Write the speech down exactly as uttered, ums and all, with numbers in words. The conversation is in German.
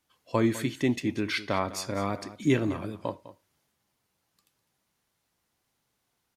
häufig den Titel Staatsrat ehrenhalber.